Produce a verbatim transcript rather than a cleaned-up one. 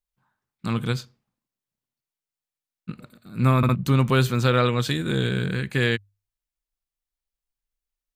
¿No lo crees? No, no, tú no puedes pensar algo así de que